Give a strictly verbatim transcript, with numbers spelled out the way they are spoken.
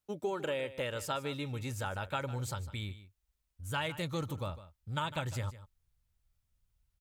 तूं कोण रे टॅर्रसावेलीं म्हजीं झाडां काड म्हूण सांगपी? जाय तें कर तुका, ना काडचें हांव.